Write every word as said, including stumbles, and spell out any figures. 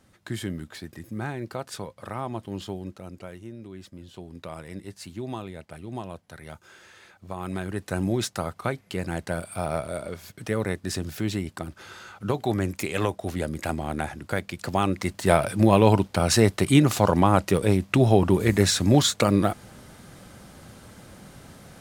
kysymykset. Mä en katso Raamatun suuntaan tai hinduismin suuntaan, en etsi jumalia tai jumalattaria, vaan mä yritän muistaa kaikkia näitä ää, teoreettisen fysiikan dokumenttielokuvia, mitä mä oon nähnyt, kaikki kvantit. Ja mua lohduttaa se, että informaatio ei tuhoudu edes mustan